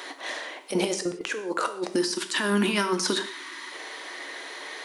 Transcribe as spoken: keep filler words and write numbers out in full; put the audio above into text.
In his habitual coldness of tone, he answered,